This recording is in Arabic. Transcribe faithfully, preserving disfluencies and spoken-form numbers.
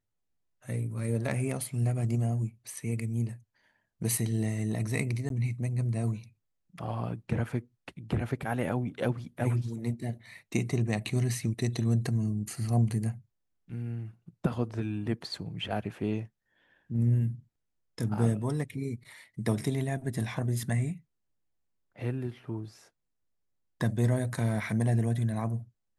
ايوه ايوه، لا هي اصلا لعبه قديمه قوي بس هي جميله. بس ال- الاجزاء الجديده من هيتمان جامده قوي. اه الجرافيك، الجرافيك عالي قوي قوي قوي. ايوه، وان انت تقتل باكيورسي وتقتل وانت من- في الصمت ده. امم تاخد اللبس ومش عارف ايه. امم طب عم- بقول لك ايه، انت قلت لي لعبه الحرب دي اسمها ايه؟ هي اللي تلوز. طب ايه رايك احملها دلوقتي ونلعبه؟